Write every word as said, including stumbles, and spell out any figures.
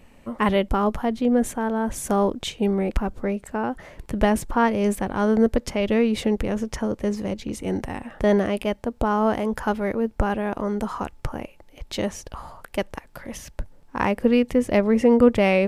Added bao bhaji masala, salt, turmeric, paprika. The best part is that other than the potato, you shouldn't be able to tell that there's veggies in there. Then I get the bao and cover it with butter on the hot plate. It just, oh, get that crisp. I could eat this every single day